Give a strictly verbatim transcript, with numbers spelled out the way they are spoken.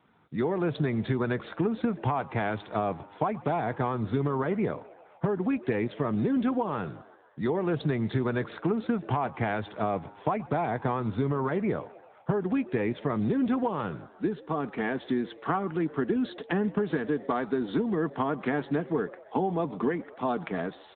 You're listening to an exclusive podcast of Fight Back on Zoomer Radio. Heard weekdays from noon to one. You're listening to an exclusive podcast of Fight Back on Zoomer Radio. Heard weekdays from noon to one. This podcast is proudly produced and presented by the Zoomer Podcast Network, home of great podcasts